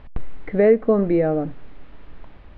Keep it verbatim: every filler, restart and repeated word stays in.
Kveðkombijava.